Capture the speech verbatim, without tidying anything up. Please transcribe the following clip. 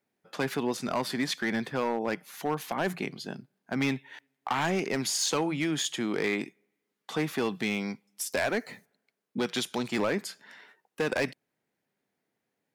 playfield was an L C D screen until like four or five games in. I mean, I am so used to a playfield being static with just blinky lights that I